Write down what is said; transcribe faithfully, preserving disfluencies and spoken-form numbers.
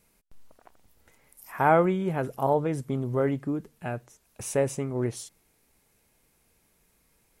Harry has always been very good at assessing risks.